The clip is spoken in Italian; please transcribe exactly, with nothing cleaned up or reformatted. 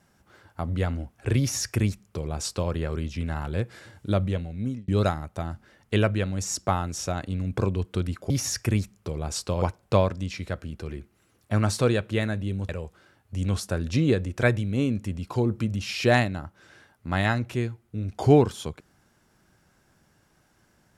Abbiamo riscritto la storia originale, l'abbiamo migliorata e l'abbiamo espansa in un prodotto di riscritto la storia, quattordici capitoli. È una storia piena di emozioni, di nostalgia, di tradimenti, di colpi di scena, ma è anche un corso